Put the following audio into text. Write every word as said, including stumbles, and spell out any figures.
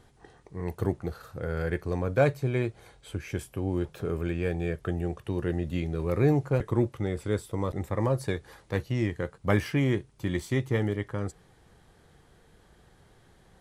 крупных рекламодателей, существует влияние конъюнктуры медийного рынка. Крупные средства массовой информации, такие как большие телесети американские,